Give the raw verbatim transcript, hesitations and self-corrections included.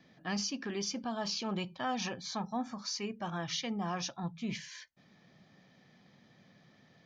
ainsi que les séparations d'étages sont renforcées par un chaînage en tuf.